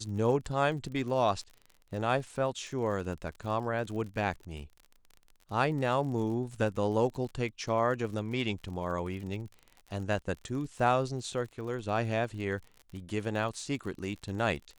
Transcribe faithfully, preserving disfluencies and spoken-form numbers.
no time to be lost, and I felt sure that the comrades would back me. I now move that the local take charge of the meeting tomorrow evening, and that the two thousand circulars I have here be given out secretly tonight.